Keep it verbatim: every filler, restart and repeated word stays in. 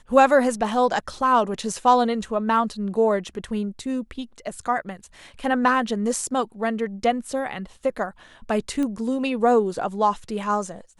Whoever has beheld a cloud which has fallen into a mountain gorge between two peaked escarpments can imagine this smoke rendered denser and thicker by two gloomy rows of lofty houses.